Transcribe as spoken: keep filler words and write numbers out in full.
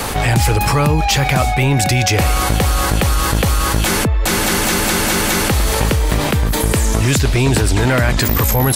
And for the pro, check out Beams D J. Use the Beams as an interactive performance